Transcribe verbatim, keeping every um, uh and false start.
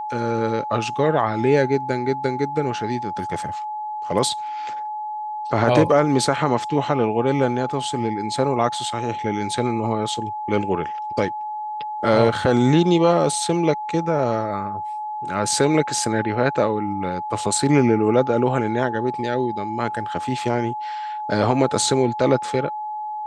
آه، أشجار عالية جدا جدا جدا وشديدة الكثافة. خلاص. اه. فهتبقى المساحة مفتوحة للغوريلا إن هي توصل للإنسان، والعكس صحيح للإنسان إن هو يصل للغوريلا. طيب، آه اه. خليني بقى أقسم لك كده، أقسم لك السيناريوهات أو التفاصيل اللي الولاد قالوها، لأن هي عجبتني أوي ودمها كان خفيف يعني. آه هم اتقسموا لثلاث فرق.